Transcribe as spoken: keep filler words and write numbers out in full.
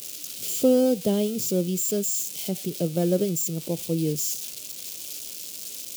Fur dyeing services have been available in Singapore for years.